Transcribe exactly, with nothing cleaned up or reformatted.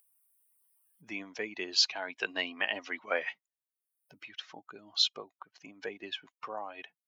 The invaders carried the name everywhere. The beautiful girl spoke of the invaders with pride.